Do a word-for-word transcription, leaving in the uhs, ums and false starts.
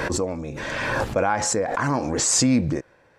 was on me. But I said, I don't receive it.